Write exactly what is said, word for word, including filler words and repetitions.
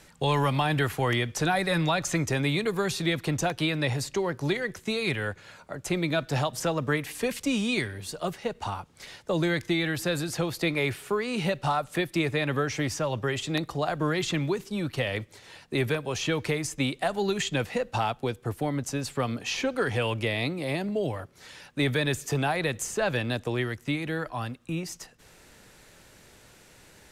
Well, a reminder for you, tonight in Lexington, the University of Kentucky and the historic Lyric Theater are teaming up to help celebrate fifty years of hip-hop. The Lyric Theater says it's hosting a free hip-hop fiftieth anniversary celebration in collaboration with U K. The event will showcase the evolution of hip-hop with performances from Sugar Hill Gang and more. The event is tonight at seven at the Lyric Theater on East